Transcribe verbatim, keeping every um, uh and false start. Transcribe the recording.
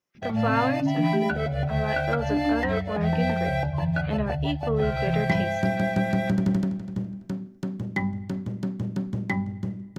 The flowers of fruit are like those of other Oregon grapes and are equally bitter tasting.